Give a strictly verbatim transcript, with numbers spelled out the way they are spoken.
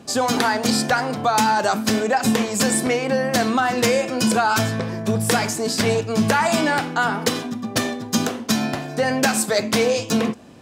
So unheimlich dankbar dafür, dass dieses Mädel in mein Leben trat. Du zeigst nicht jedem deine Art, denn das wäre gegen